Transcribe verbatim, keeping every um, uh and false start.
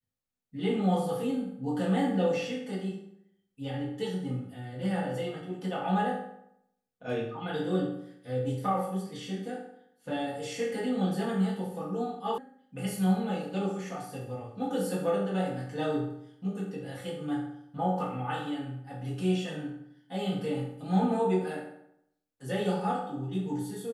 للموظفين. وكمان لو الشركة دي يعني بتخدم آه، لها زي ما تقول كده عملاء، ايوه. العملاء دول آه، بيدفعوا فلوس للشركة، فالشركة دي ملزمة ان هي توفر لهم افضل، بحيث ان هم يقدروا يخشوا على السيرفرات. ممكن السيرفرات ده بقى يبقى كلاود، ممكن تبقى خدمة، موقع معين، ابلكيشن، ايا كان. المهم هو بيبقى زي هارت وليه بروسيسور